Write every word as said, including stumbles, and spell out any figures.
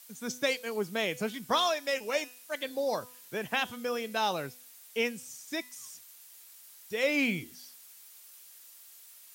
since the statement was made. So she probably made way freaking more than half a million dollars in six days.